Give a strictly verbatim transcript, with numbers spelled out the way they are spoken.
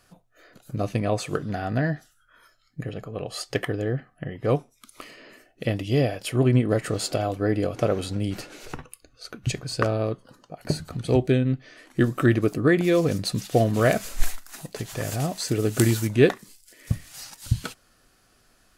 Nothing else written on there. There's like a little sticker there. There you go. And yeah, it's a really neat retro styled radio. I thought it was neat. Let's go check this out. Box comes open. You're greeted with the radio and some foam wrap. I'll take that out. See what other goodies we get.